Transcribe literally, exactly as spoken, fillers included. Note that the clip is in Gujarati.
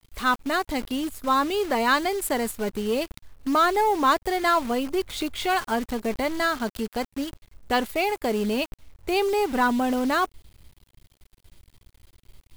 સ્થાપના થકી સ્વામી દયાનંદ સરસ્વતીએ માનવ માત્રના વૈદિક શિક્ષણ અર્થઘટનના હકીકતની તરફેણ કરીને તેમને બ્રાહ્મણોના